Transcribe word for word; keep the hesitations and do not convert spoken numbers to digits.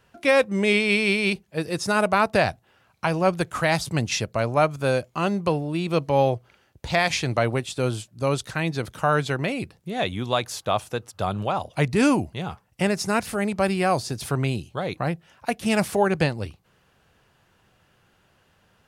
look at me. It's not about that. I love the craftsmanship. I love the unbelievable passion by which those those kinds of cars are made. Yeah, you like stuff that's done well. I do. Yeah. And it's not for anybody else. It's for me. Right. Right? I can't afford a Bentley.